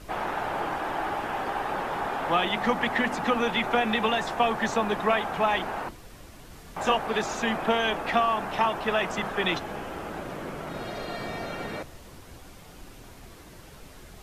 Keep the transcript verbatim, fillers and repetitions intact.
Well, you could be critical of the defending, but let's focus on the great play. Top with a superb, calm, calculated finish.